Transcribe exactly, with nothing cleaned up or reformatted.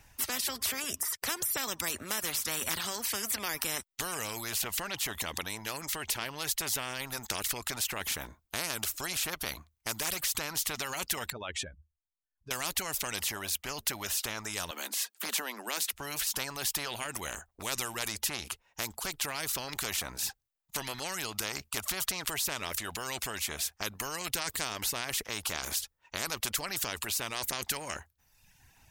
Special treats. Come celebrate Mother's Day at Whole Foods Market. Burrow is a furniture company known for timeless design and thoughtful construction and free shipping, and that extends to their outdoor collection. Their outdoor furniture is built to withstand the elements, featuring rust-proof stainless steel hardware, weather-ready teak, and quick-dry foam cushions. For Memorial Day, get fifteen percent off your Burrow purchase at burrow dot com slash A cast and up to twenty-five percent off outdoor.